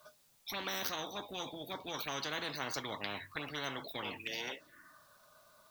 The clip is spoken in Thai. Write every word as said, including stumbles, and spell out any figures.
พ่อแม่เขาครอบครัวกูครอบครัวเขาจะได้เดินทางสะดวกไงเพื่อนๆทุกคน